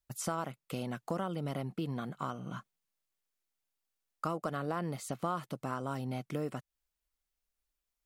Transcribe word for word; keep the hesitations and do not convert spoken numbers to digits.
saarekkeina Korallimeren pinnan alla. Kaukana lännessä vaahtopäälaineet löivät